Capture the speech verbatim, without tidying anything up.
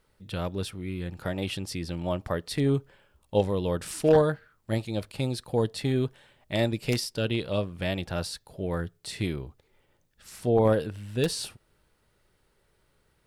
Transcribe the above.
Jobless Reincarnation Season one, Part two, Overlord four, Ranking of Kings Core two, and the case study of Vanitas Core two. For this